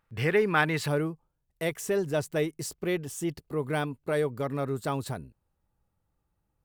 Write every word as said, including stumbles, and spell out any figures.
धेरै मानिसहरू एक्सेल जस्तै स्प्रेडसिट प्रोग्राम प्रयोग गर्न रुचाउँछन्।